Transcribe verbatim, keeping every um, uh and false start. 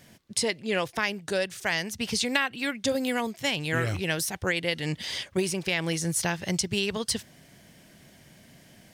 to, you know, find good friends because you're not, you're doing your own thing. You're, yeah. you know, separated and raising families and stuff. And to be able to